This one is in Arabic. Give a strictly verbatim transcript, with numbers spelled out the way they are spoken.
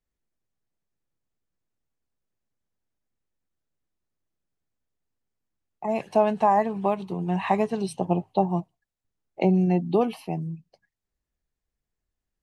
أي- طب انت عارف برضو من الحاجات اللي استغربتها ان الدولفين